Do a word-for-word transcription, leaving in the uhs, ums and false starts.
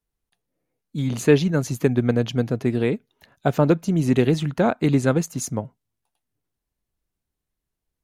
Il s'agit d'un système de management intégré, afin d'optimiser les résultats et les investissements.